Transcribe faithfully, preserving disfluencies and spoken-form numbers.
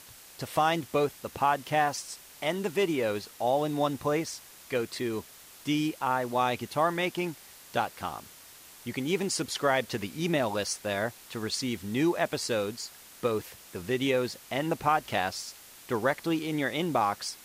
To find both the podcasts and the videos all in one place, go to D I Y guitar making dot com. You can even subscribe to the email list there to receive new episodes, both the videos and the podcasts, directly in your inbox